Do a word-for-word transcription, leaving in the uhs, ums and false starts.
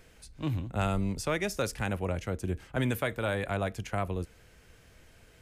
Mm-hmm. Um, so I guess that's kind of what I try to do. I mean, the fact that I, I like to travel is